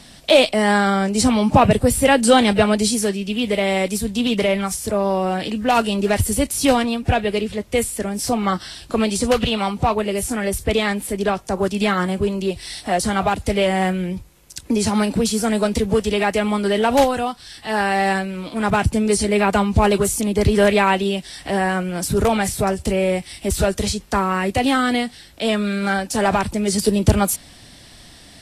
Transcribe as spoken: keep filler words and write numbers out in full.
E eh, diciamo un po' per queste ragioni abbiamo deciso di, dividere, di suddividere il nostro il blog in diverse sezioni, proprio che riflettessero, insomma, come dicevo prima, un po' quelle che sono le esperienze di lotta quotidiane, quindi eh, c'è una parte le, diciamo in cui ci sono i contributi legati al mondo del lavoro, ehm, una parte invece legata un po' alle questioni territoriali ehm, su Roma e su altre, e su altre città italiane, e c'è la parte invece sull'internazionale.